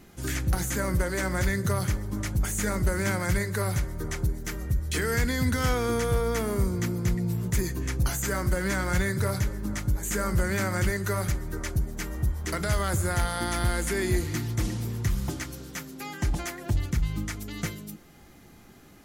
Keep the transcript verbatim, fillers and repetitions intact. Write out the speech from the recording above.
Asiambe mia maninko, asiambe mia maninko. You and him go. Asiambe mia maninko, asiambe mia maninko. Adawaza say.